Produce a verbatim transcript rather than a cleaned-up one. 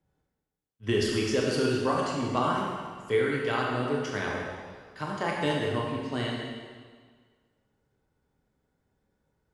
This week's episode is brought to you by Fairy Godmother Travel. Contact them to help you plan